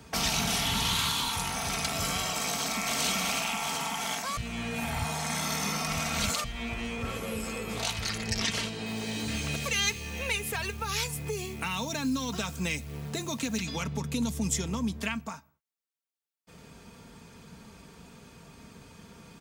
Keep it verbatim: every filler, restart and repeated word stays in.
¡Fred, me salvaste! Ahora no, Daphne. Tengo que averiguar por qué no funcionó mi trampa.